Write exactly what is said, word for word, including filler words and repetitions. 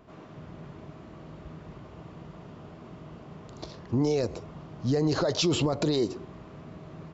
Нет, я не хочу смотреть.